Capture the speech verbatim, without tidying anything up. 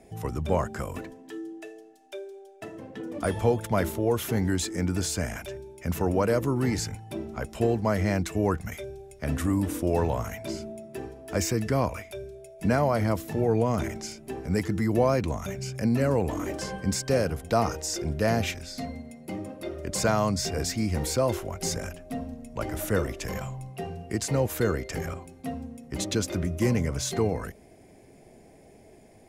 for the barcode. I poked my four fingers into the sand, and for whatever reason, I pulled my hand toward me and drew four lines. I said, golly, now I have four lines, and they could be wide lines and narrow lines instead of dots and dashes. It sounds, as he himself once said, like a fairy tale. It's no fairy tale. It's just the beginning of a story.